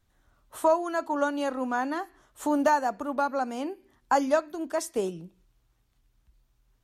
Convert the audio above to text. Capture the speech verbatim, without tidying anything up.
Fou una colònia romana fundada probablement al lloc d'un castell.